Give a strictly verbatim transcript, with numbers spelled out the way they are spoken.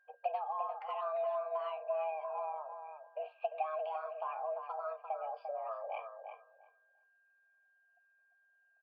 Bir de o karanlığın verdiği o mistik ambiyans var. Onu falan seviyorsun herhalde.